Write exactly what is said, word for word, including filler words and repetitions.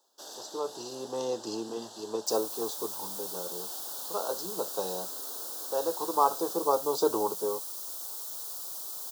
उसके बाद धीमे, धीमे, धीमे चल के उसको ढूँढने जा रहे हो। थोड़ा अजीब लगता है यार, पहले खुद मारते हो फिर बाद में उसे ढूँढते हो।